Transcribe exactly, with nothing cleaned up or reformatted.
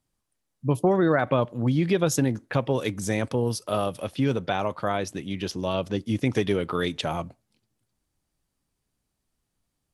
Before we wrap up, will you give us a couple examples of a few of the battle cries that you just love, that you think they do a great job?